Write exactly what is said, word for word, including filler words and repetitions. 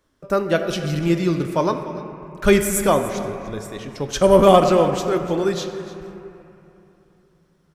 Zaten yaklaşık yirmi yedi yıldır falan kayıtsız kalmıştı PlayStation. Çok çaba ve harcamamıştı ve bu konuda hiç